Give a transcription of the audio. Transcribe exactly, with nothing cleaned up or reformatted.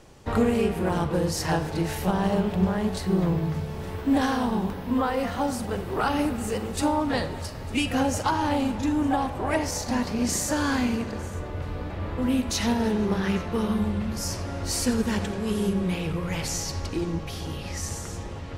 Grave robbers have defiled my tomb. Now my husband writhes in torment because I do not rest at his side. Return my bones so that we may rest in peace.